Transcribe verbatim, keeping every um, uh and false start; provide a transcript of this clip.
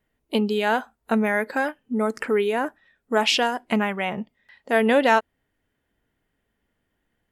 India, America, North Korea, Russia, and Iran. There are no doubt